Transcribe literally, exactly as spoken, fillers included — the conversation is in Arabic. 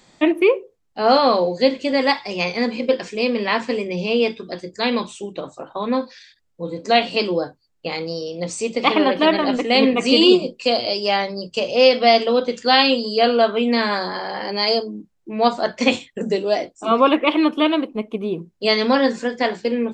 انتي. اه وغير كده لا، يعني انا بحب الافلام اللي عارفه اللي النهايه تبقى تطلعي مبسوطه وفرحانه وتطلعي حلوه، يعني نفسيتك حلوه. احنا لكن طلعنا من- الافلام دي متنكدين. ك يعني كآبه، اللي هو تطلعي يلا بينا، انا موافقه انتحر انا دلوقتي. بقولك احنا طلعنا متنكدين. يعني مره اتفرجت على فيلم